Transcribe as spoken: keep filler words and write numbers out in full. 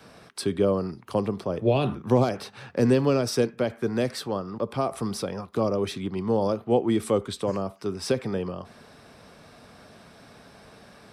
to go and contemplate. One. Right. And then when I sent back the next one, apart from saying, oh, God, I wish you'd give me more, like, what were you focused on after the second email?